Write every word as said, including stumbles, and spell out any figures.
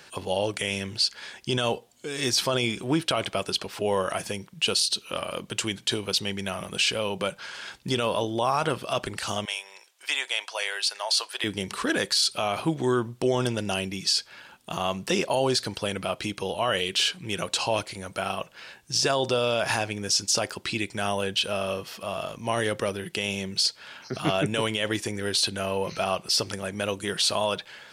of all games. You know, it's funny. We've talked about this before, I think, just uh, between the two of us, maybe not on the show. But, you know, a lot of up and coming video game players and also video game critics uh, who were born in the nineties, um, they always complain about people our age, you know, talking about Zelda, having this encyclopedic knowledge of uh, Mario Brother games, uh, knowing everything there is to know about something like Metal Gear Solid.